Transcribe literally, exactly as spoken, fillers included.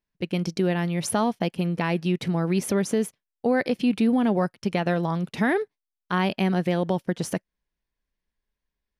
begin to do it on yourself, I can guide you to more resources. Or if you do want to work together long term, I am available for just a